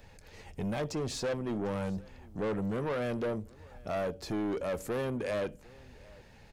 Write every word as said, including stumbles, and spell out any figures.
In nineteen seventy-one, wrote a memorandum uh, to a friend at